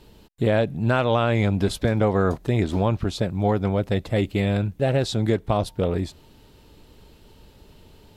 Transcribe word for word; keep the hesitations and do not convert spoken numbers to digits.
Yeah, not allowing them to spend over, I think it's one percent more than what they take in. That has some good possibilities.